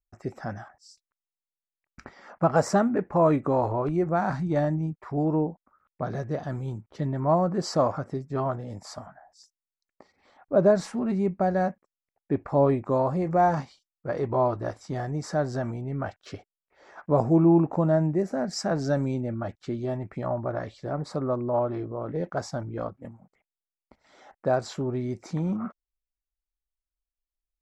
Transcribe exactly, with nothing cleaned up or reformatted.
تن است. و قسم به پایگاه های وحی یعنی طور و بلد امین که نماد ساحت جان انسان است. و در سوره بلد به پایگاه وحی و عبادت یعنی سرزمین مکه و حلول کننده در سرزمین مکه یعنی پیامبر اکرم صلی الله علیه و آله قسم یاد نموده. در سوره تین